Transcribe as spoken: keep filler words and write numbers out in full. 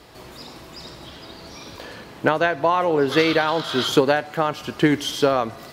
Now that bottle is eight ounces, so that constitutes um,